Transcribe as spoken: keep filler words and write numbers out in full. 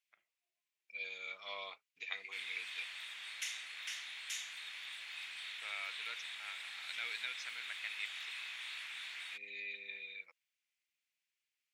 اه آه، دي حاجة مهمة جدا. فدلوقتي احنا ناوي ناوي تسمي المكان ايه بالظبط؟ آه،